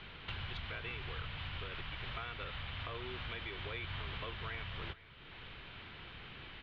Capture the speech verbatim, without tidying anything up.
just about anywhere. But if you can find a hose, maybe a weight on the boat ramp where